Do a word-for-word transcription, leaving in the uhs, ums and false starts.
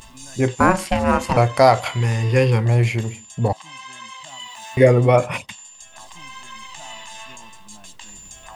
Depois que Ah, c'est macaque, mais j'ai jamais joué. Bon, également.